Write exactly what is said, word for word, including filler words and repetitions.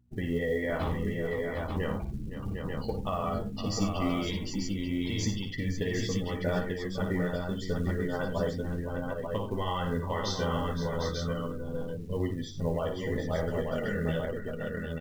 B A L, B A L, no, no, no, no, uh, T C G, T C G, T C G Tuesday or something like that. There's something like that. There's something like that, like like Pokemon and Hearthstone and Hearthstone. But we just kind of live stream it like that.